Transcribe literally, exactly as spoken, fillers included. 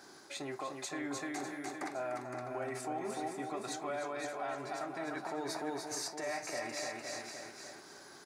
You've got two, two um, waveforms. You've got the square wave and something that it calls, calls the staircase.